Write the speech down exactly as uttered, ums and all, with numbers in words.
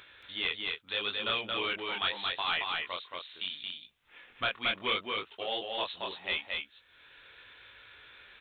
Yet, yet there was no word from my spies across the sea, but we worked with all possible haste.